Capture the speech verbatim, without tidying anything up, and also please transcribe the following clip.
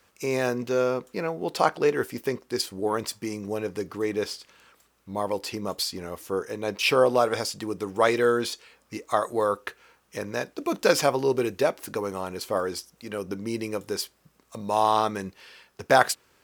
And, uh, you know, we'll talk later if you think this warrants being one of the greatest Marvel team-ups, you know, for, and I'm sure a lot of it has to do with the writers, the artwork, and that the book does have a little bit of depth going on as far as, you know, the meaning of this a mom and the back.